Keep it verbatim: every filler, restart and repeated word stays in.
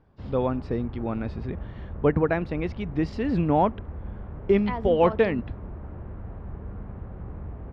the one saying ki one necessary, but what I'm saying is ki this is not important. important